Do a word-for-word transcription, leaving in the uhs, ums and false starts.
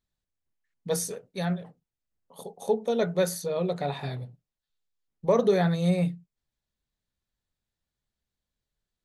بس يعني خ- خد بالك، بس اقول لك على حاجه برضو، يعني ايه.